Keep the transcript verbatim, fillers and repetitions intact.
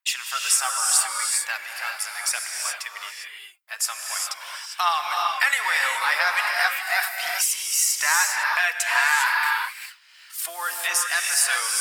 for the summer, assuming that that becomes an acceptable activity at some point. Um, anyway, though, I have an F F P C stat attack for this episode.